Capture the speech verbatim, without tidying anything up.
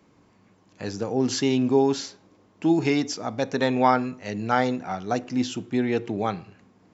as the old saying goes two heads are better than one and nine are likely superior to one